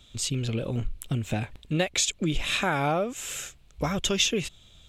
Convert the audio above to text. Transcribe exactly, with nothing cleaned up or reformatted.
It seems a little unfair. Next we have... Wow, Toy Story